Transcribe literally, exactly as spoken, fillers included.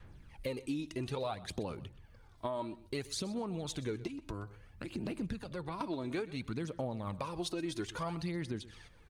and eat until I explode. Um, if someone wants to go deeper, they can they can pick up their Bible and go deeper. There's online Bible studies, there's commentaries, there's